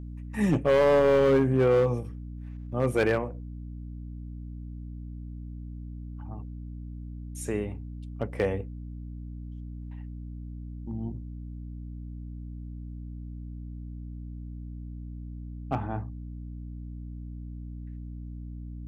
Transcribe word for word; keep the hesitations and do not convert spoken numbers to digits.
¡Ay, Dios! No, sería... Ajá. Sí, ok. Mm, Ajá.